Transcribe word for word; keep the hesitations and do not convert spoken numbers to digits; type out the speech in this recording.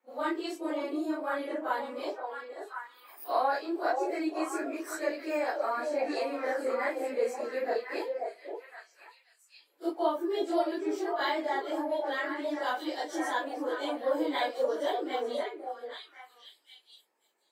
One tea spoon लेनी है one litre पानी में और इनको अच्छी तरीके से मिक्स करके शेडी एरिया में रख देना है थ्री डेज के लिए ढक के। तो कॉफी में जो न्यूट्रिशन पाए जाते हैं वो प्लांट के लिए काफी अच्छे साबित होते हैं, वो है नाइट्रोजन, मैग्नीशियम।